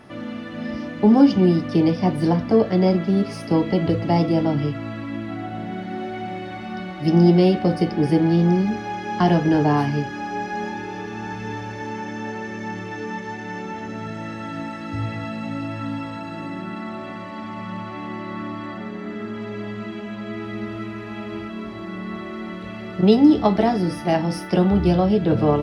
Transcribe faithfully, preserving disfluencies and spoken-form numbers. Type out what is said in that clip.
Umožňují ti nechat zlatou energii vstoupit do tvé dělohy. Vnímej pocit uzemnění a rovnováhy. Nyní obrazu svého stromu dělohy dovol,